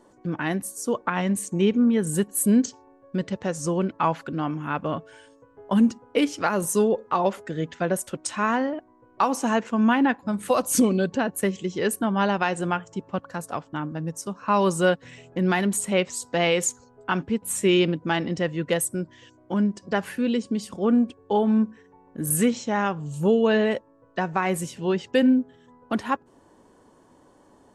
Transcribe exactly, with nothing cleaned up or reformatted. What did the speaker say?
im eins zu eins neben mir sitzend mit der Person aufgenommen habe. Und ich war so aufgeregt, weil das total außerhalb von meiner Komfortzone tatsächlich ist. Normalerweise mache ich die Podcast-Aufnahmen bei mir zu Hause, in meinem Safe Space, am P C mit meinen Interviewgästen. Und da fühle ich mich rundum sicher, wohl, da weiß ich, wo ich bin und habe